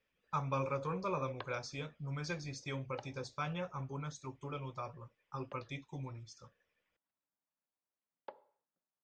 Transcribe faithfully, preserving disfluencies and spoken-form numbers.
Amb el retorn de la democràcia, només existia un partit a Espanya amb una estructura notable: el Partit Comunista.